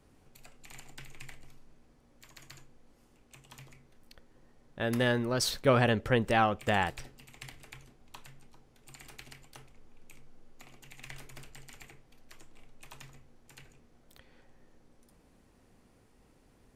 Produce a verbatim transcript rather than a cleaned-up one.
And then let's go ahead and print out that.